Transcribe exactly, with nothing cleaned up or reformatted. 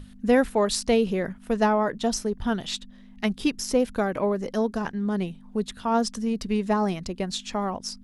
Therefore stay here, for thou art justly punished, and keep safeguard over the ill-gotten money, which caused thee to be valiant against Charles.